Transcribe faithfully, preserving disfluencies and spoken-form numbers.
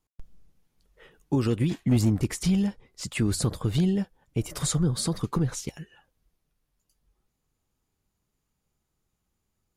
Aujourd'hui, l'usine textile, située au centre-ville, a été transformée en centre commercial.